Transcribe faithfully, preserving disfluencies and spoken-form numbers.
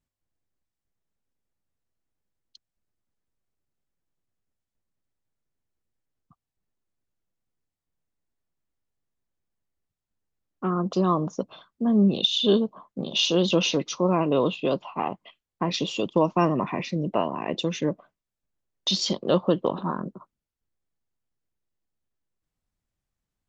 啊，这样子，那你是你是就是出来留学才开始学做饭的吗？还是你本来就是之前就会做饭的？